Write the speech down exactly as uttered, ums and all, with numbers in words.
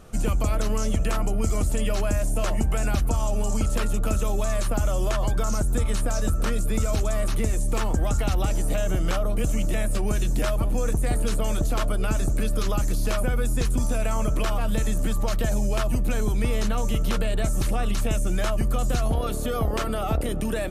Jump out and run you down, but we gon' send your ass up. You better not fall when we chase you, cause your ass out of luck. I got my stick inside this bitch, then your ass getting stung. Rock out like it's heavy metal, bitch, we dancing with the devil. I put attachments on the chopper, now this bitch look like a shelf. seven six two tat on the block, I let this bitch bark at whoever. You play with me and don't get get back, that's a slightly chance of now. You caught that horse, she'll runner, I can't do that.